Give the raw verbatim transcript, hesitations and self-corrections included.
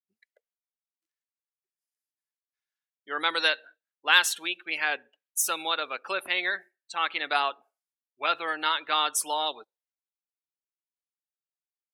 You remember that last week we had somewhat of a cliffhanger talking about whether or not God's law was